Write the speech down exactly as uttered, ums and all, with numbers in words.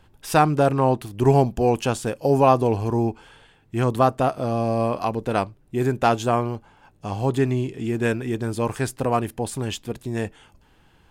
Sam Darnold v druhom polčase ovládol hru, jeho dva, ta, uh, alebo teda jeden touchdown, uh, hodený, jeden, jeden zorchestrovaný v poslednej štvrtine.